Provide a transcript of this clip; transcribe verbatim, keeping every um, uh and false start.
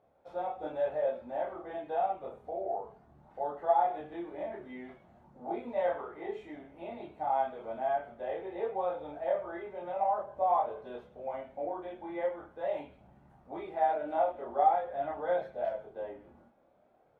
Something that has never been done before, or tried to do interviews. We never issued any kind of an affidavit. It wasn't ever even in our thought at this point, or did we ever think we had enough to write an arrest affidavit.